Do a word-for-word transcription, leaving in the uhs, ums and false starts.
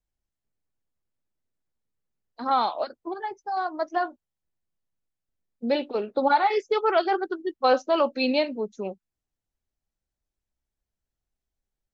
हाँ, और थोड़ा इसका मतलब, बिल्कुल तुम्हारा इसके ऊपर अगर मैं तुमसे पर्सनल ओपिनियन पूछूं।